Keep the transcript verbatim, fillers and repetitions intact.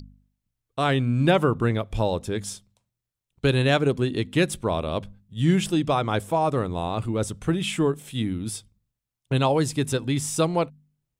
I never bring up politics, but inevitably it gets brought up, usually by my father-in-law, who has a pretty short fuse and always gets at least somewhat